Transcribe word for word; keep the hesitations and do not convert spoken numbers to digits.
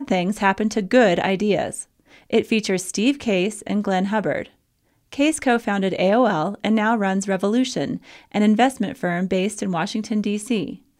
things happen to good ideas. It features Steve Case and Glenn Hubbard. Case co-founded A O L and now runs Revolution, an investment firm based in Washington, D C